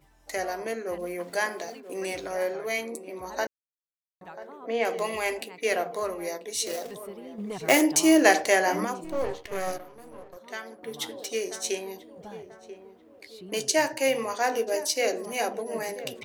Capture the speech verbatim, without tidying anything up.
tela melo Uganda ingelo lweny imwaka mia bongwen ki piera bor wi abishiel en tie la tela mapol twero tam duchutie chinyo ni chake imwaka libachiel mia bongwen ki